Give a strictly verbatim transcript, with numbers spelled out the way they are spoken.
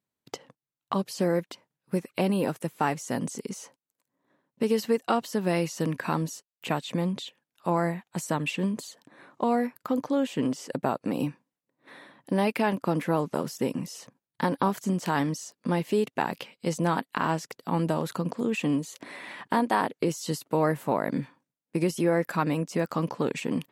observed with any of the five senses, because with observation comes judgment or assumptions or conclusions about me, and I can't control those things. And oftentimes, my feedback is not asked on those conclusions, and that is just poor form, because you are coming to a conclusion